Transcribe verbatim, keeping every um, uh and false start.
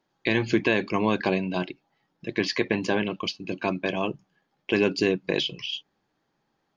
Eren fruita de cromo de calendari, d'aquells que penjaven al costat del camperol, rellotge de pesos.